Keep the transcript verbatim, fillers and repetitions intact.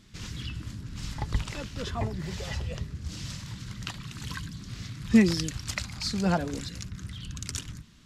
এত শামুক ঢুকে আছে শুধু হারে বলছে